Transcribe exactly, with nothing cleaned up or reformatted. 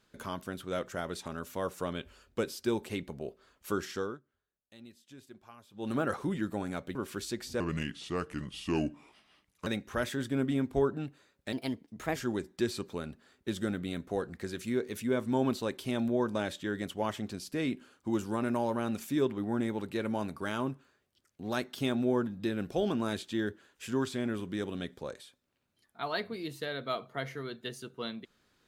conference without Travis Hunter, far from it, but still capable for sure. And it's just impossible, no matter who you're going up against, for six, seven, eight seconds. So I think pressure is going to be important, and, and pressure with discipline is going to be important. Because if you if you have moments like Cam Ward last year against Washington State, who was running all around the field, we weren't able to get him on the ground, like Cam Ward did in Pullman last year, Shedeur Sanders will be able to make plays. I like what you said about pressure with discipline.